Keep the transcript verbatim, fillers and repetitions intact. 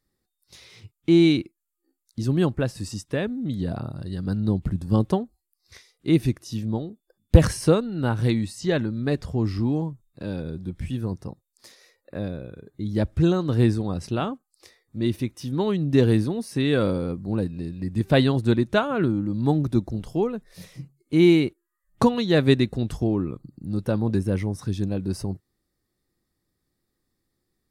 Et ils ont mis en place ce système il y a, il y a maintenant plus de vingt ans. Et effectivement, personne n'a réussi à le mettre au jour euh, depuis vingt ans. Euh, et il y a plein de raisons à cela. Mais effectivement, une des raisons, c'est euh, bon, la, les, les défaillances de l'État, le, le manque de contrôle. Et quand il y avait des contrôles, notamment des agences régionales de santé,